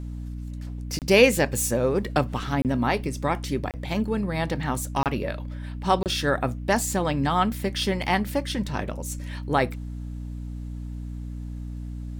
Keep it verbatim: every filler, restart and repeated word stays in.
Today's episode of Behind the Mic is brought to you by Penguin Random House Audio, publisher of best-selling nonfiction and fiction titles like